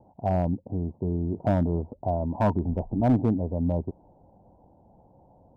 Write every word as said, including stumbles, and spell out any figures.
Um, he's the founder of um, Hargreaves Investment Management. They then merged.